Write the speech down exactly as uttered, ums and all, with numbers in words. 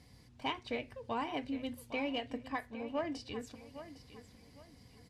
Patrick, why have you been staring at the carton of orange juice?